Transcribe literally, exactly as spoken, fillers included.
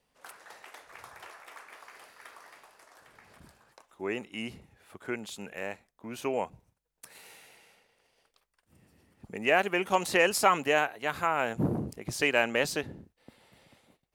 Gå ind i forkyndelsen af Guds ord. Men hjertelig velkommen til alle sammen. Jeg, jeg, har, jeg kan se, der er en masse